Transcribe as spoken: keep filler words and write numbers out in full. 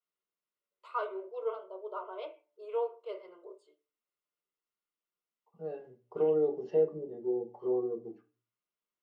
다 요구를 한다고 나라에? 이렇게 되는 거지. 그래, 그러려고 세금 내고, 그러려고